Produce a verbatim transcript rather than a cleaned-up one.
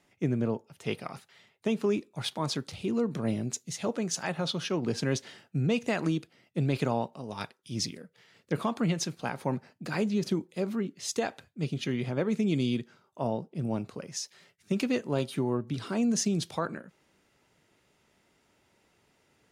in the middle of takeoff. Thankfully, our sponsor Tailor Brands is helping Side Hustle Show listeners make that leap and make it all a lot easier. Their comprehensive platform guides you through every step, making sure you have everything you need all in one place. Think of it like your behind-the-scenes partner.